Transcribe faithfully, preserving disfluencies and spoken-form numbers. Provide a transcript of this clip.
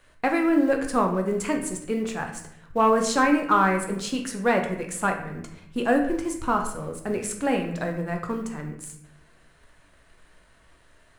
Everyone looked on with intensest interest, while with shining eyes and cheeks red with excitement, he opened his parcels and exclaimed over their contents.